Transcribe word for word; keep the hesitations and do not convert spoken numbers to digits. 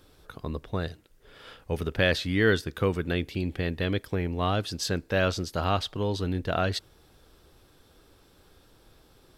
on the plan. Over the past year, as the covid nineteen pandemic claimed lives and sent thousands to hospitals and into I C